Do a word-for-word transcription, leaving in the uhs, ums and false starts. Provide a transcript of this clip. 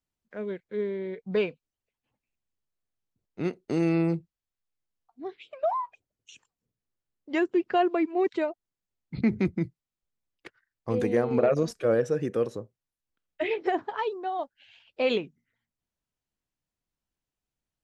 A ver, eh, B. Mm, mm. Ay, no, ya estoy calma y mucho. Aún te quedan Eh, brazos, cabezas y torso. Ay, no. L.